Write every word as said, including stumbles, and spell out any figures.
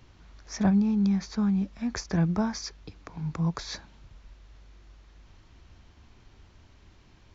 сравнение sony экстра басс и бумбокс